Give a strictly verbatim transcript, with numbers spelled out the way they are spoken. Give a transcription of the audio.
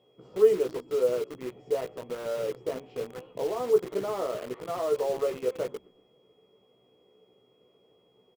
three missiles to, uh, to be exact on the extension, along with the Kanara, and the Kanara is already effective.